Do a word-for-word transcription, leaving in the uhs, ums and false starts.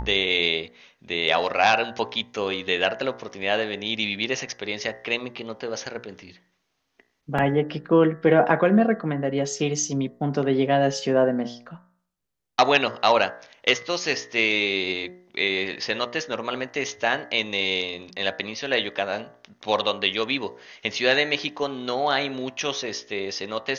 de, de ahorrar un poquito y de darte la oportunidad de venir y vivir esa experiencia, créeme que no te vas a arrepentir. Vaya, qué cool. Pero ¿a cuál me recomendarías ir si mi punto de llegada es Ciudad de México? Ah, bueno, ahora, estos este, eh, cenotes normalmente están en, en- en la península de Yucatán, por donde yo vivo. En Ciudad de México no hay muchos este, cenotes